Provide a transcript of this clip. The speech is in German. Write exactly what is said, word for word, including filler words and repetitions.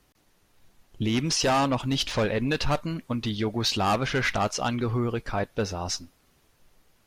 Lebensjahr noch nicht vollendet hatten und die jugoslawische Staatsangehörigkeit besaßen.